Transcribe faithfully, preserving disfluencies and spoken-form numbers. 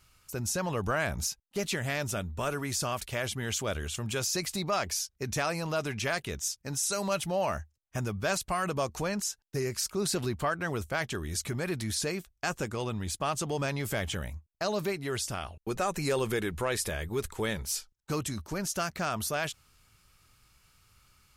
than similar brands. Get your hands on buttery soft cashmere sweaters from just sixty bucks, Italian leather jackets, and so much more. And the best part about Quince, they exclusively partner with factories committed to safe, ethical, and responsible manufacturing. Elevate your style without the elevated price tag with Quince. Go to quince dot com slash